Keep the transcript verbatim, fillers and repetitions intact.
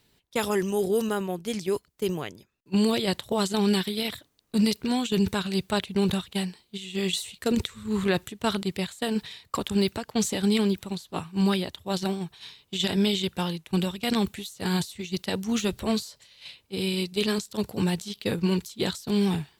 Carole Moreau, maman d'Elio, témoigne. Moi, il y a trois ans en arrière, honnêtement, je ne parlais pas du don d'organes. Je, je suis comme tout, la plupart des personnes, quand on n'est pas concerné, on n'y pense pas. Moi, il y a trois ans, jamais j'ai parlé de don d'organes. En plus, c'est un sujet tabou, je pense. Et dès l'instant qu'on m'a dit que mon petit garçon